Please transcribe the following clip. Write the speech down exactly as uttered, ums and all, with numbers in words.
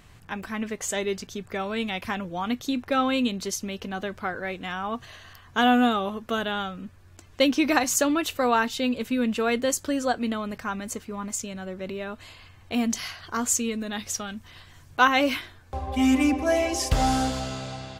I'm kind of excited to keep going. I kind of want to keep going and just make another part right now. I don't know, but um, thank you guys so much for watching. If you enjoyed this, please let me know in the comments if you want to see another video, and I'll see you in the next one. Bye!